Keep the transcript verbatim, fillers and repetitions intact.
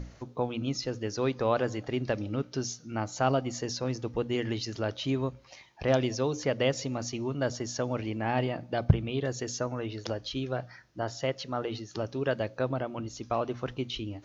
com início às dezoito horas e trinta minutos, na Sala de Sessões do Poder Legislativo, realizou-se a décima segunda sessão ordinária da primeira sessão legislativa da sétima legislatura da Câmara Municipal de Forquetinha.